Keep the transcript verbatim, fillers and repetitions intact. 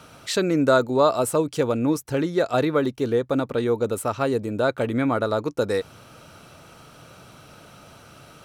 ಇಂಜೆಕ್ಷನ್ನಿಂದಾಗುವ ಅಸೌಖ್ಯವನ್ನು ಸ್ಥಳೀಯ ಅರಿವಳಿಕೆ ಲೇಪನ ಪ್ರಯೋಗದ ಸಹಾಯದಿಂದ ಕಡಿಮೆ ಮಾಡಲಾಗುತ್ತದೆ.